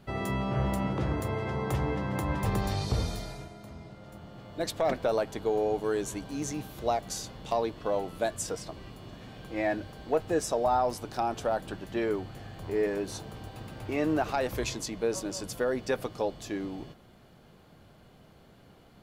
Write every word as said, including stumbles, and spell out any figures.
Next product I'd like to go over is the Easy Flex Polypro vent system. And what this allows the contractor to do is, in the high efficiency business, it's very difficult to